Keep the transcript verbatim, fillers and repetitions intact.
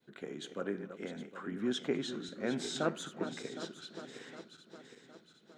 case, but in, in previous cases and subsequent cases,